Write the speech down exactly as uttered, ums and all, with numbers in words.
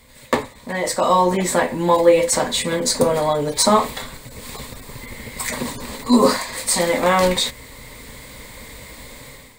And it's got all these like molly attachments going along the top. Ooh, turn it round.